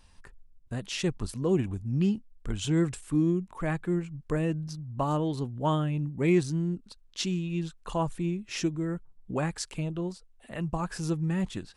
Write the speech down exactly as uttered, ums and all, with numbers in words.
That ship was loaded with meat, preserved food, crackers, breads, bottles of wine, raisins, cheese, coffee, sugar, wax candles, and boxes of matches.